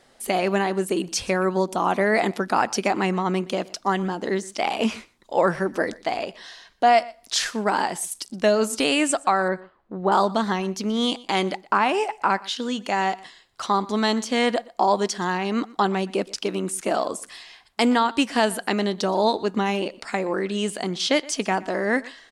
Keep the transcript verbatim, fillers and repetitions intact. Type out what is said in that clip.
say when I was a terrible daughter and forgot to get my mom a gift on Mother's Day or her birthday. But trust, those days are well behind me, and I actually get complimented all the time on my gift-giving skills. And not because I'm an adult with my priorities and shit together,